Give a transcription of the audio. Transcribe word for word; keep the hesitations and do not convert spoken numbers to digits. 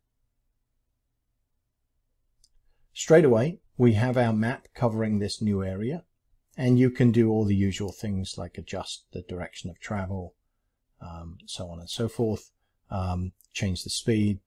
Straight away, we have our map covering this new area, and you can do all the usual things like adjust the direction of travel, um, so on and so forth, um, change the speed,